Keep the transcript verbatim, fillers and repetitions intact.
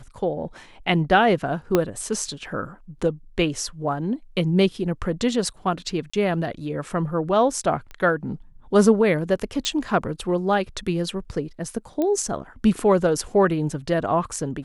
with Cole, and Diva, who had assisted her, the base one, in making a prodigious quantity of jam that year from her well-stocked garden, was aware that the kitchen cupboards were like to be as replete as the coal cellar before those hoardings of dead oxen began.